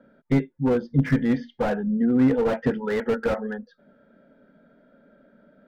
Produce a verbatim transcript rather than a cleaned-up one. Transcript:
It was introduced by the newly elected Labour government.